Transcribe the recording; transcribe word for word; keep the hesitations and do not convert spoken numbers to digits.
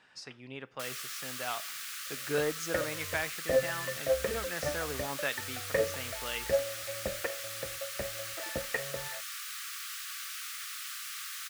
So you need a place to send out the goods that are manufactured in town, and you don't necessarily want that to be from the same place.